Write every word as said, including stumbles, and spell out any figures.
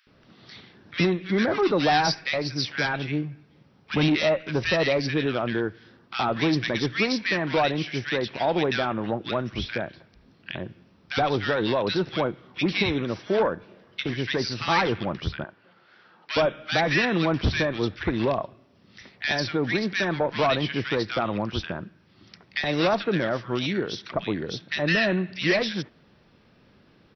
I mean, remember the last exit strategy when the, the Fed exited under uh, Greenspan? Because Greenspan brought interest rates all the way down to one percent. Right? That was very low. At this point, we can't even afford interest rates as high as one percent. But back then, one percent was pretty low. And so Greenspan brought interest rates down to one percent. And left them there for years, a couple years. And then the exit